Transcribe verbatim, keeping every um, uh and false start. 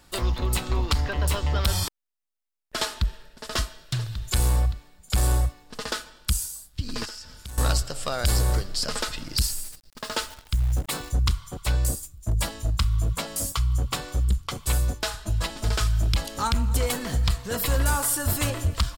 Peace. Rastafari is the Prince of Peace. Until the philosophy